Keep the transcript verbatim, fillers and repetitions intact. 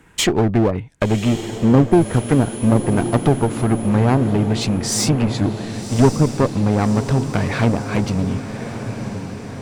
ꯁꯤ ꯑꯣꯏꯕ ꯌꯥꯏ ꯑꯗꯒꯤ ꯃꯩꯇꯩ ꯈꯛꯇꯅ ꯅꯠꯇꯅ ꯑꯇꯣꯞꯄ ꯐꯨꯔꯨꯞ ꯃꯌꯥꯝ ꯂꯩꯕꯁꯤꯡ ꯁꯤꯒꯤꯁꯨ ꯌꯣꯛꯈꯠꯄ ꯃꯌꯥꯝ ꯃꯊꯧ ꯇꯥꯏ ꯍꯥꯏꯅ ꯍꯥꯏꯖꯅꯤꯡꯏ꯫